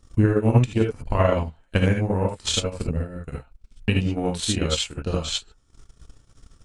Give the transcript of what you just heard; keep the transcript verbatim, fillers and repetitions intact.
We are going to get the pile, and then we're off to South America, and you won't see us for dust.